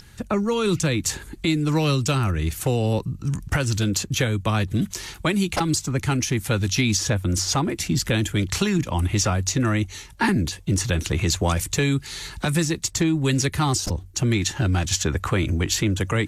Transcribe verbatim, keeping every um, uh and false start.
A royal date in the royal diary for President Joe Biden. When he comes to the country for the G seven summit, he's going to include on his itinerary, and incidentally his wife too, a visit to Windsor Castle to meet Her Majesty the Queen, which seems a great